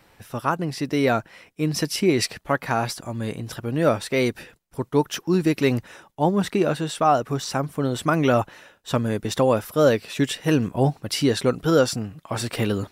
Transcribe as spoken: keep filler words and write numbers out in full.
forretningsidéer, en satirisk podcast om entreprenørskab, produktudvikling og måske også svaret på samfundets mangler, som består af Frederik Schütz Helm og Mathias Lund Pedersen, også kaldet